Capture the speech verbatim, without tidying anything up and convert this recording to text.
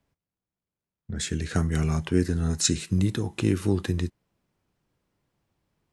En als je lichaam jou laat weten dat het zich niet oké voelt in dit